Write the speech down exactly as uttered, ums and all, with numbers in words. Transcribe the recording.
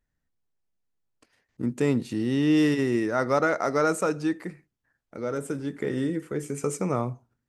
Entendi. Agora, agora essa dica, agora essa dica aí foi sensacional.